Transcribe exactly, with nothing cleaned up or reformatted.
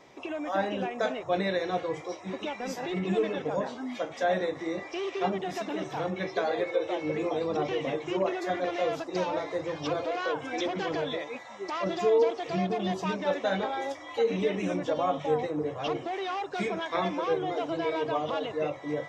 Kilometre की line तक बने रहना दोस्तों की वीडियो में बहुत सच्चाई रहती है। हम किसी के धर्म के टारगेट करके वीडियो नहीं बनाते भाई, जो अच्छा करता है उसके लिए बनाते, जो बुरा करता है उसके लिए भी बनाते, और जो हिंदू मुस्लिम करता है ना उसके लिए भी हम जवाब देते हैं मेरे भाई। फिर काम